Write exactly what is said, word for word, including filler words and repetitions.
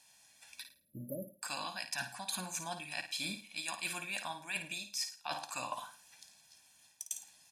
Deathcore est un contre-mouvement du happy ayant évolué en breakbeat hardcore.